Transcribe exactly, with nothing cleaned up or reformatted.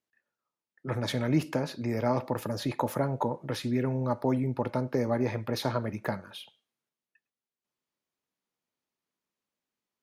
Los nacionalistas, liderados por Francisco Franco, recibieron un apoyo importante de varias empresas americanas.